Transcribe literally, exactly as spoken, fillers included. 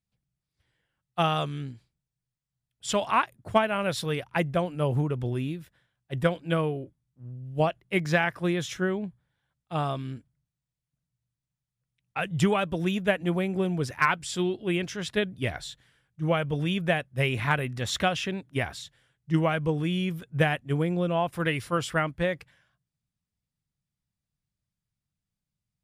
Um, so I, quite honestly, I don't know who to believe. I don't know what exactly is true. Um, uh, do I believe that New England was absolutely interested? Yes. Do I believe that they had a discussion? Yes. Do I believe that New England offered a first-round pick?